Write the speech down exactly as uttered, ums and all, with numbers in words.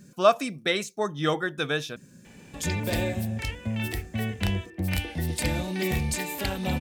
Fluffy baseboard yogurt division. Too bad.